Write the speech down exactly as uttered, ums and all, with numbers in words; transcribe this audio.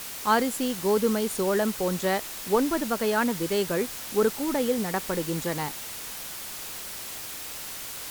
அரிசி, கோதுமை, சோளம் போன்ற ஒன்பது வகையான விதைகள் ஒரு கூடையில் நடப்படுகின்றன.